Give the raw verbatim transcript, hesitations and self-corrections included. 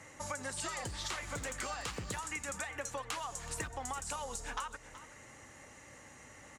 From the soul, straight from the gut. Y'all need to back the fuck up. Step on my toes. I